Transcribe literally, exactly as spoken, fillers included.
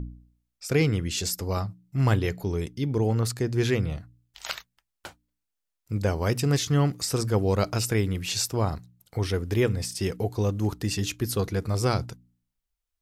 строение вещества, молекулы и броуновское движение. Давайте начнем с разговора о строении вещества. Уже в древности, около двух тысяч пятисот лет назад,